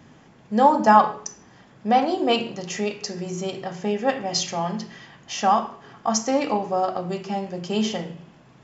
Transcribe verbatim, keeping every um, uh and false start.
No doubt many make the trip to visit a favourite restaurant, shop or stay over a weekend vacation